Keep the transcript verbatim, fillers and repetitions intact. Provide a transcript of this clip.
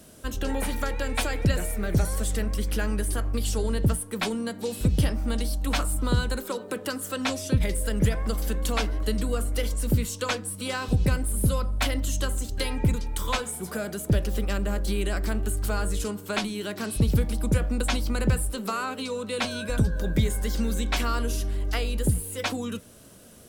Stunde muss ich weiter in Zeit lassen. Das mal was verständlich klang, das hat mich schon etwas gewundert. Wofür kennt man dich? Du hast mal deine Flow-Patterns vernuschelt. Hältst dein Rap noch für toll, denn du hast echt zu viel Stolz. Die Arroganz ist so authentisch, dass ich denke, du trollst. Luca, das Battle fing an, da hat jeder erkannt, bist quasi schon Verlierer. Kannst nicht wirklich gut rappen, bist nicht mal der beste Vario der Liga. Du probierst dich musikalisch, ey, das ist ja cool, du